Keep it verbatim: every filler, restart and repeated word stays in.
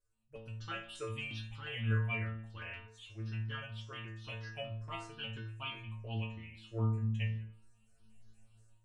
The types of these pioneer ironclads, which had demonstrated such unprecedented fighting qualities, were continued.